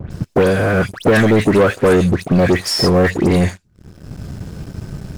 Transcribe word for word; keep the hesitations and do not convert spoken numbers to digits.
بتعمل ايه دلوقتي؟ طيب بتمارس هوايات ايه؟